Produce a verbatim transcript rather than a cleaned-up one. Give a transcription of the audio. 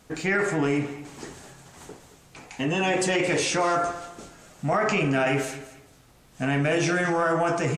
carefully, and then I take a sharp marking knife and I measure in where I want the